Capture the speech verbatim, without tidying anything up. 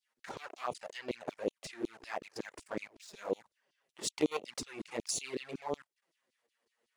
cut off the ending of it to that exact frame. So just do it until you can't see it anymore.